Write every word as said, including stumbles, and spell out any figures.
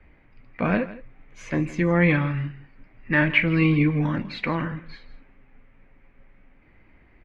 But since you are young, naturally you want storms.